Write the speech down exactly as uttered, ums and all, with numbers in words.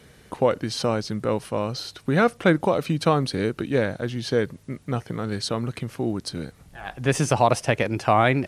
quite this size in Belfast. We have played quite a few times here, but yeah, as you said, n- nothing like this. So I'm looking forward to it. Uh, this is the hottest ticket in town.